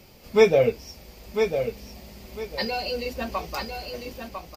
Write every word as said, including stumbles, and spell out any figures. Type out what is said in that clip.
Withers. Withers. Withers. Ano English ng pangpan? Ano English ng pangpan?